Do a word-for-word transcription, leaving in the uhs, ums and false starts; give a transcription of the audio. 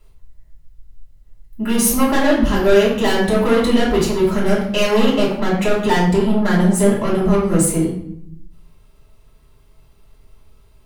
গ্ৰীষ্মকালত ভাগৰে ক্লান্ত কৰি তোলা পৃথিৱীখনত এওঁৱেই একমাত্ৰ ক্লান্তিহীন মানুহ যেন অনুভৱ হৈছিল